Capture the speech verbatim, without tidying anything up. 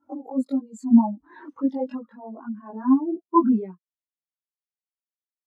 खस्थ'नि समाव फोथायथावथाव आंहा रावबो गैया।